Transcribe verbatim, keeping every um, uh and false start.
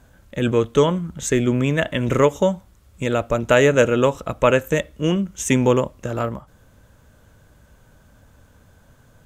El botón se ilumina en rojo y en la pantalla del reloj aparece un símbolo de alarma.